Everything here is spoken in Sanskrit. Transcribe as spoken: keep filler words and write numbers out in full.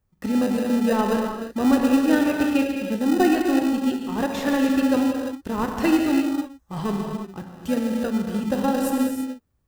अग्रिमदिनं यावत् मम रेल्यानटिकेट् विलम्बयतु इति आरक्षणलिपिकं प्रार्थयितुम् अहम् अत्यन्तं भीतः अस्मि।